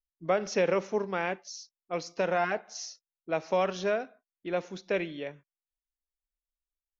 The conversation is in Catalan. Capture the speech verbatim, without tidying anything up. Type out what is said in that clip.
Van ser reformats els terrats, la forja i la fusteria.